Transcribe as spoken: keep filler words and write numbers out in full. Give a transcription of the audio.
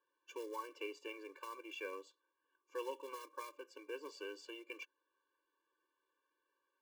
wine tastings and comedy shows for local nonprofits and businesses so you can